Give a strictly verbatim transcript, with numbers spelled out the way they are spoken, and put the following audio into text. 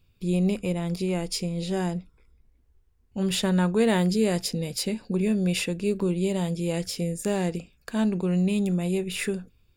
ryine erangi ya kinzaari. Omushana gw'erangi ya kinekye guri omu maisho g'eiguru ry'erangi ya kinzaari kandi guri n'enyima y'ebicu.